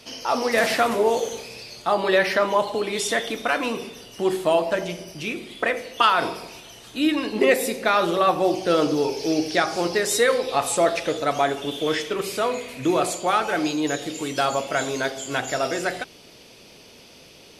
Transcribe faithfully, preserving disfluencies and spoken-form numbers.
A mulher chamou, a mulher chamou a polícia aqui para mim, por falta de, de preparo. E nesse caso lá, voltando o que aconteceu, a sorte que eu trabalho com construção, duas quadras, a menina que cuidava para mim na, naquela vez, a